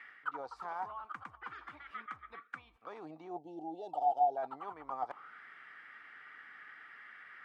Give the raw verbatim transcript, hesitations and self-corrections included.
Diyos ha. Ngayon, hindi ubiro yan. Baka akala ninyo may mga